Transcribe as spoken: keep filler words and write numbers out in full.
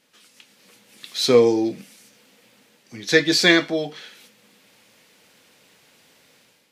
So when you take your sample,